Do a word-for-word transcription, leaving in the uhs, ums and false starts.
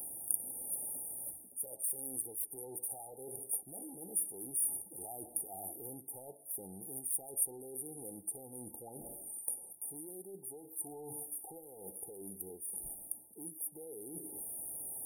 Vaccines are still touted. Many ministries like uh, In Touch and Insightful Living and Turning Point created virtual prayer pages. Each day,